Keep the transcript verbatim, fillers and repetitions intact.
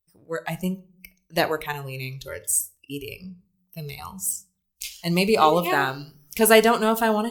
we're I think that we're kind of leaning towards eating the males, and maybe all yeah. of them, because I don't know if I want to